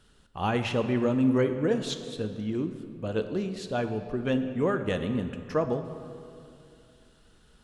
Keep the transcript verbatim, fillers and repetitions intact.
I shall be running great risks, said the youth, but at least I will prevent your getting into trouble.